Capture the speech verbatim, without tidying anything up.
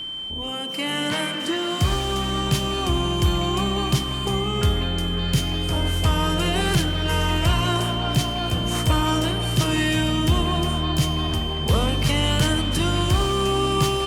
What can I do?